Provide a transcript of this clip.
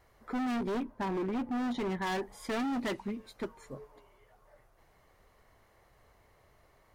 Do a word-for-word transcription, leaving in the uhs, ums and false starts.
Commandé par le lieutenant-général Sir Montagu Stopford.